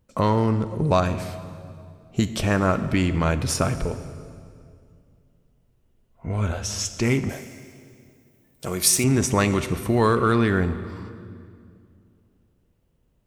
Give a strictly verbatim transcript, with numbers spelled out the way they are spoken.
own life. He cannot be my disciple. What a statement. Now we've seen this language before, earlier in